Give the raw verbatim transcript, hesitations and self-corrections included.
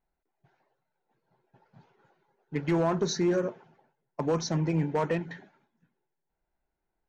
Did you want to see her about something important?